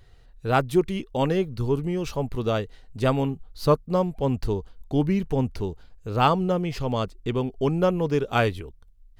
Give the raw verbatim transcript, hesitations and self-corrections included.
রাজ্যটি অনেক ধর্মীয় সম্প্রদায়, যেমন সতনামপন্থ, কবিরপন্থ, রামনামি সমাজ এবং অন্যান্যদের আয়োজক।